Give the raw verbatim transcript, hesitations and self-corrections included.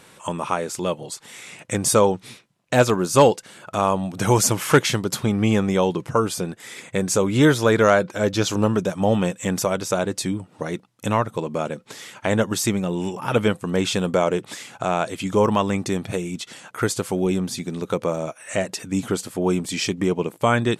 on the highest levels. And so as a result, um, there was some friction between me and the older person. And so years later, I, I just remembered that moment. And so I decided to write an article about it. I ended up receiving a lot of information about it. Uh, if you go to my LinkedIn page, Christopher Williams, you can look up uh, at the Christopher Williams. You should be able to find it.